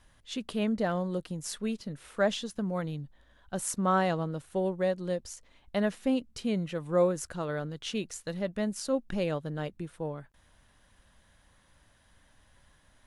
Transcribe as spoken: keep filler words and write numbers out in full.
She came down looking sweet and fresh as the morning, a smile on the full red lips, and a faint tinge of rose color on the cheeks that had been so pale the night before.